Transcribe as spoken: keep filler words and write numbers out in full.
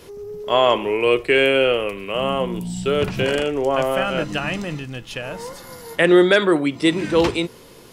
I'm looking, I'm searching. Why? I found a diamond in a chest. And remember, we didn't go in